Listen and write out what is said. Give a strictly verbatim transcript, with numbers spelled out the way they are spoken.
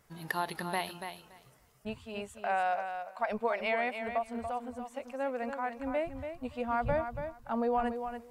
in Cardigan Bay. Newquay's uh, quite an important area for the bottomless dolphins in particular within Cardigan Bay, Newquay Harbour, and we wanted